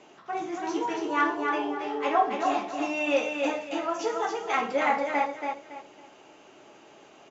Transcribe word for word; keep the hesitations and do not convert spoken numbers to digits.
What is this keep picking out thing? I don't get it. It was just something I didn't understand.